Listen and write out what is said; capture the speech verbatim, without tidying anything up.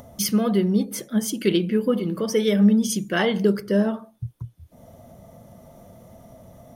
de Mitte ainsi que les bureaux d'une conseillère municipale, Dr.